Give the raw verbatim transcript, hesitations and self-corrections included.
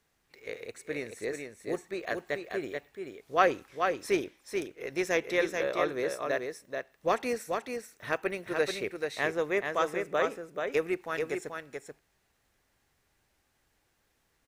experiences would be at that period. Why? Why? See, see. This I tell uh, always, always that, that what is what is happening to, happening the, ship, to the ship as a wave, as passes, a wave by, passes by, every point every gets point a gets a